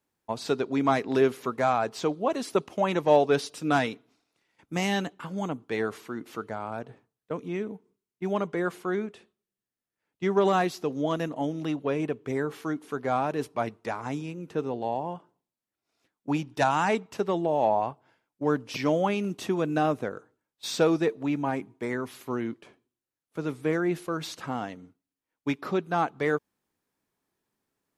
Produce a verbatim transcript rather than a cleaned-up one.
so that we might live for God. So what is the point of all this tonight? Man, I want to bear fruit for God. Don't you? You want to bear fruit? Do you realize the one and only way to bear fruit for God is by dying to the law? We died to the law, we're joined to another so that we might bear fruit. For the very first time, we could not bear